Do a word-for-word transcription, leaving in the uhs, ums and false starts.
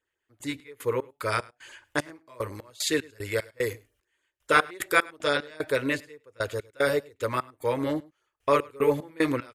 سلامتی کے فروغ کا اہم اور مؤثر ذریعہ ہے۔ تاریخ کا مطالعہ کرنے سے پتہ چلتا ہے کہ تمام قوموں اور گروہوں میں ملاقات